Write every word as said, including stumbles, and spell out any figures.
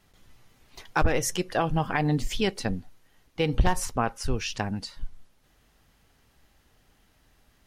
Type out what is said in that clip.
Aber es gibt auch noch einen vierten, den Plasma-Zustand.